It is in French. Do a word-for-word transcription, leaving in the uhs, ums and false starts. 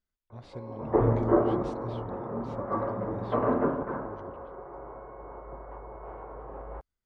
Anciennement nommé Carte de chasse nationale, cette dénomination n'est plus aujourd'hui.